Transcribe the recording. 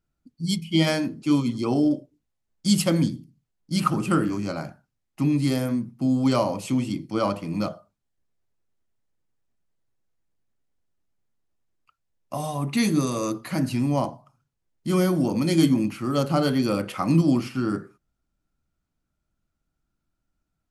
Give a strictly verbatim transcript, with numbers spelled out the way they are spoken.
一天就游一千米，一口气儿游下来，中间不要休息，不要停的。哦，这个看情况，因为我们那个泳池的它的这个长度是